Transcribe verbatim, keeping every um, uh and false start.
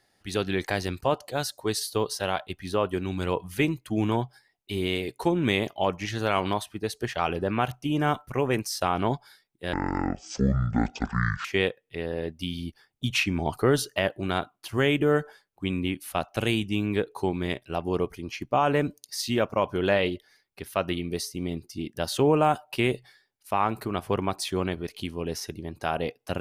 episodio del Kaizen Podcast. Questo sarà episodio numero ventuno e con me oggi ci sarà un ospite speciale ed è Martina Provenzano, eh, fondatrice eh, di Ichimockers. È una trader, quindi fa trading come lavoro principale, sia proprio lei che fa degli investimenti da sola, che fa anche una formazione per chi volesse diventare trader